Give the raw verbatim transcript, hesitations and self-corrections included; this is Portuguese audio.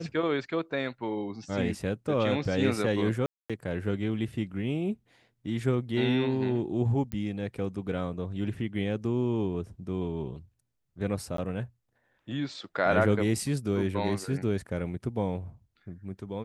Isso que eu, isso que eu tenho, pô. Ah, esse é top. Eu tinha um aí esse cinza, aí eu pô. joguei, cara. Joguei o Leaf Green e joguei o, Uhum. o Ruby, né? Que é o do Groundon. E o Leaf Green é do, do Venossauro, né? Isso, Aí eu caraca, joguei esses muito dois, joguei bom, esses velho. dois, cara. Muito bom. Muito bom.